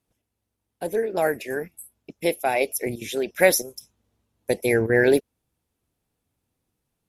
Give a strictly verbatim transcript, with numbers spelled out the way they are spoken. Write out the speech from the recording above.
Other larger epiphytes are usually present, but they are rarely